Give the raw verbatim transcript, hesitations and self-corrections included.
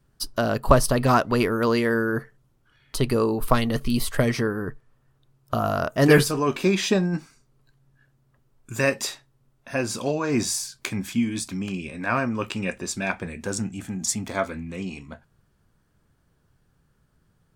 uh, quest I got way earlier to go find a thief's treasure. Uh, and there's, there's a location that has always confused me, and now I'm looking at this map and it doesn't even seem to have a name.